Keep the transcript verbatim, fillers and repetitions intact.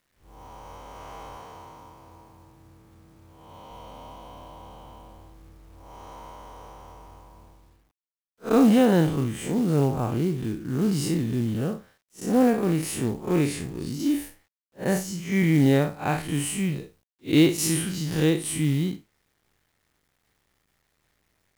Bien introduction, nous allons parler de l'Odyssée de deux mille un. C'est dans la collection Collection Positif, Institut Lumière, Acte Sud, et c'est sous-titré suivi